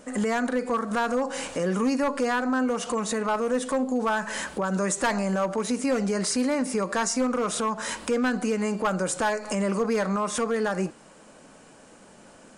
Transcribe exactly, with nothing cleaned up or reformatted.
Le han recordado el ruido que arman los conservadores con Cuba cuando están en la oposición y el silencio casi honroso que mantienen cuando están en el gobierno sobre la dictadura.